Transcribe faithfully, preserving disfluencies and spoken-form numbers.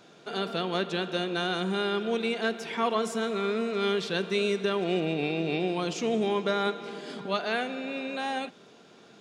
فوجدناها ملئت حرسا شديدا وشهبا وأنا